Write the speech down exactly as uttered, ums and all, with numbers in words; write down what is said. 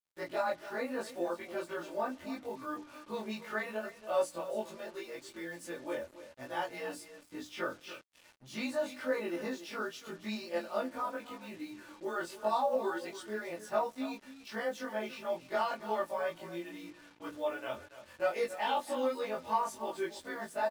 that God created us for, because there's one people group whom he created us to ultimately experience it with, and that is his church. Jesus created his church to be an uncommon community where his followers experience healthy, transformational, God-glorifying community with one another. Now, it's absolutely impossible to experience that